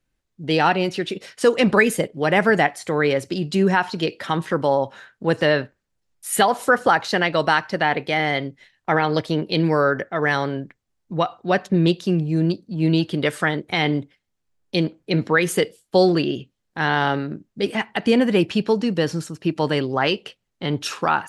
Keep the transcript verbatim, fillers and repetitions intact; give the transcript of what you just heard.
the audience you're choosing. So embrace it, whatever that story is, but you do have to get comfortable with a self-reflection. I go back to that again around looking inward, around what what's making you uni- unique and different, and in embrace it fully. Um, at the end of the day, people do business with people they like and trust.